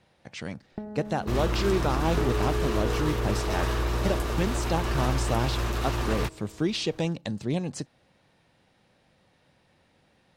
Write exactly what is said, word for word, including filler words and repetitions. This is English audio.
Get that luxury vibe without the luxury price tag. Hit up quince.com slash upgrade for free shipping and three hundred sixty